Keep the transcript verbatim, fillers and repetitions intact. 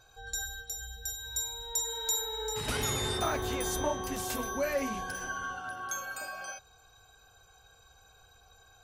I can't smoke this away.